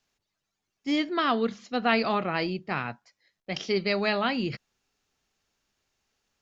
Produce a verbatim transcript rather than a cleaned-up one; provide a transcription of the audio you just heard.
Dydd Mawrth fyddai orau i Dad, felly fe wela i